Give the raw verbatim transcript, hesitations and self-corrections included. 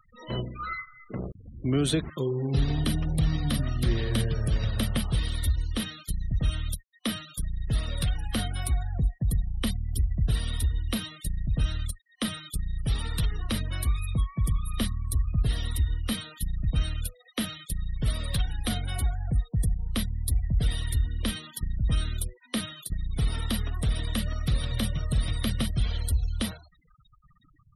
Music. Oh yeah.